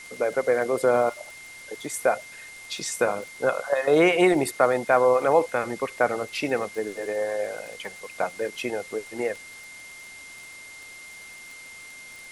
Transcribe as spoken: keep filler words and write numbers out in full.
Vabbè, proprio una cosa... ci sta, ci sta. No, e io mi spaventavo, una volta mi portarono al cinema a vedere, cioè mi portarono al cinema con le mie